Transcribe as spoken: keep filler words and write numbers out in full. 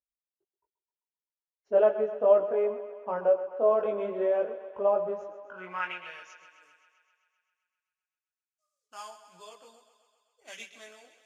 Select this third frame and the third image layer, close this remaining layers. Now go to edit menu